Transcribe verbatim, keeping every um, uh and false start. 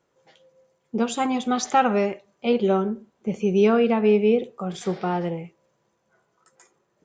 Dos años más tarde, Eylon decidió ir a vivir con su padre.